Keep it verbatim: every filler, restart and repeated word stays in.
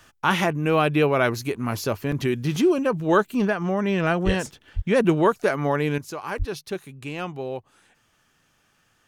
I had no idea what I was getting myself into. Did you end up working that morning? And I went, yes. You had to work that morning. And so I just took a gamble.